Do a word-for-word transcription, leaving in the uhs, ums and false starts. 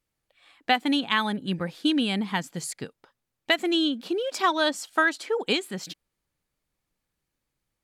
Bethany Allen Ibrahimian has the scoop. Bethany, can you tell us first, who is this